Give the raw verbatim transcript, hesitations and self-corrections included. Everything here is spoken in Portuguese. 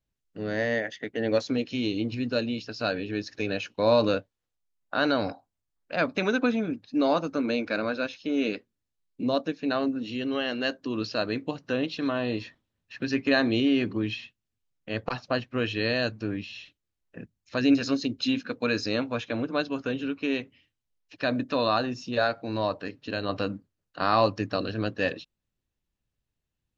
Não é, acho que é aquele negócio meio que individualista, sabe? Às vezes que tem na escola. Ah, não. É, tem muita coisa de nota também, cara, mas acho que nota final do dia não é, não é tudo, sabe? É importante, mas acho que você criar amigos, é, participar de projetos, fazer iniciação científica, por exemplo, acho que é muito mais importante do que ficar bitolado e se ah, com nota, tirar nota alta e tal nas matérias.